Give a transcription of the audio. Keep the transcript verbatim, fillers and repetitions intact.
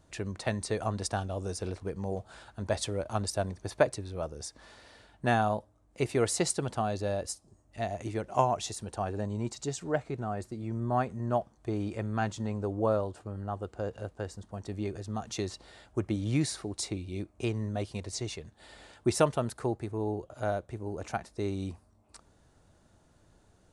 to tend to understand others a little bit more and better at understanding the perspectives of others. Now, if you're a systematizer, uh, if you're an arch systematizer, then you need to just recognise that you might not be imagining the world from another per a person's point of view as much as would be useful to you in making a decision. We sometimes call people uh, people attract the